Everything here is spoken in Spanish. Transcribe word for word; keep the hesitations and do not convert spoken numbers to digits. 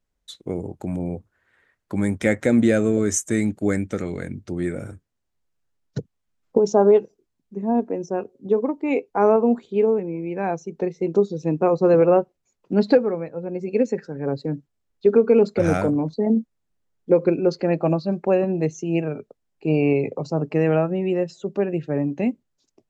o como, como en qué ha cambiado este encuentro en tu vida. Pues a ver, déjame pensar. Yo creo que ha dado un giro de mi vida así trescientos sesenta, o sea, de verdad, no estoy bromeando, o sea, ni siquiera es exageración. Yo creo que los que me Ajá, conocen, lo que, los que me conocen pueden decir que, o sea, que de verdad mi vida es súper diferente.